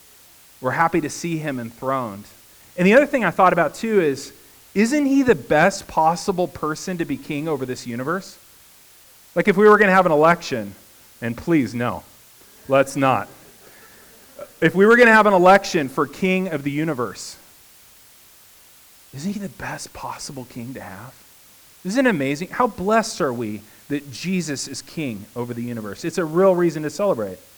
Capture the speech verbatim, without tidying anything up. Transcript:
We're happy to see him enthroned. And the other thing I thought about too is, isn't he the best possible person to be king over this universe? Like if we were going to have an election, and please no, let's not. If we were going to have an election for king of the universe, isn't he the best possible king to have? Isn't it amazing? How blessed are we that Jesus is king over the universe? It's a real reason to celebrate.